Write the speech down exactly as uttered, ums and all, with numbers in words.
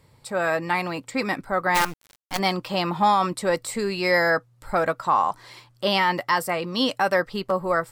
to a nine-week treatment program and then came home to a two-year protocol. And as I meet other people who are